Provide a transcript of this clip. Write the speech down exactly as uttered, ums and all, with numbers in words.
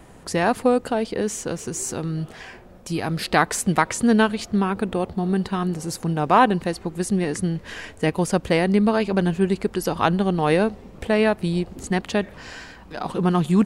sehr erfolgreich ist. Es ist ähm, die am stärksten wachsende Nachrichtenmarke dort momentan. Das ist wunderbar, denn Facebook, wissen wir, ist ein sehr großer Player in dem Bereich. Aber natürlich gibt es auch andere neue Player wie Snapchat, auch immer noch YouTube.